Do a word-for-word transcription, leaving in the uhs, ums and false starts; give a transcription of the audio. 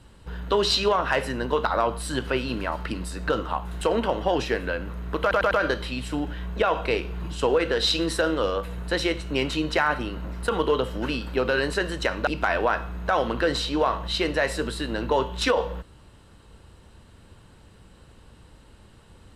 都希望孩子能够打到自费疫苗，品质更好。总统候选人不断不断的提出要给所谓的新生儿这些年轻家庭这么多的福利，有的人甚至讲到一百万，但我们更希望现在是不是能够就